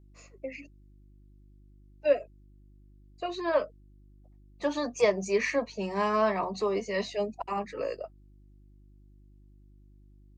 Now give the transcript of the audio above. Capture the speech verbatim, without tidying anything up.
也是对，就是就是剪辑视频啊，然后做一些宣发之类的。